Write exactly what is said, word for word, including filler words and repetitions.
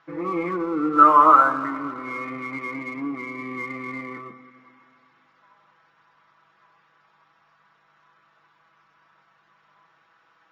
العليم